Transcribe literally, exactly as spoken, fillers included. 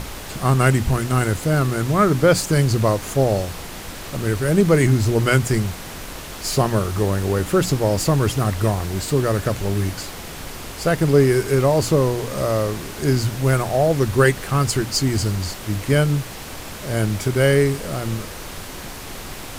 on ninety point nine F M. And one of the best things about fall, I mean, for anybody who's lamenting summer going away, first of all, summer's not gone. We still got a couple of weeks. Secondly, it also uh, is when all the great concert seasons begin. And today I'm